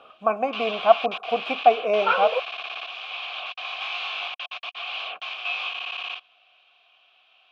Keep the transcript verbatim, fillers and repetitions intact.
มันไม่บินครับคุณคุณคิดไปเองครับ